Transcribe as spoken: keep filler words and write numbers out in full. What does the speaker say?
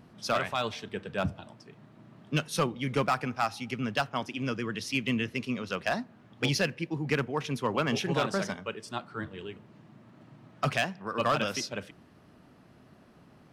Sorry. Pedophiles should get the death penalty. No, so you'd go back in the past, you'd give them the death penalty even though they were deceived into thinking it was okay? But well, you said people who get abortions who are women well, shouldn't go to prison. Second, but it's not currently illegal. Okay, r- regardless. Pedophi- pedophi-